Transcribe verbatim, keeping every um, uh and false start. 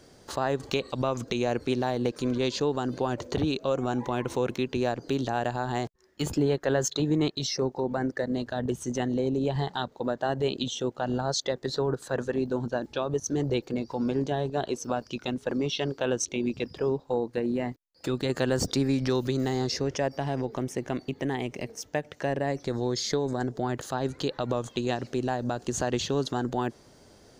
Five के above TRP लाए, लेकिन ये शो वन पॉइंट थ्री और वन पॉइंट फोर की टीआरपी ला रहा है। इसलिए कलर्स टीवी ने इस शो को बंद करने का डिसीजन ले लिया है। आपको बता दें, इस शो का लास्ट एपिसोड फरवरी दो हज़ार चौबीस में देखने को मिल जाएगा। इस बात की कंफर्मेशन कलर्स टीवी के थ्रू हो गई है, क्योंकि कलर्स टीवी जो भी नया शो चाहता है वो कम से कम इतना एक एक्सपेक्ट कर रहा है कि वो शो वन पॉइंट फाइव के अबव टीआरपी लाए। बाकी सारे शोज़ वन पॉइंट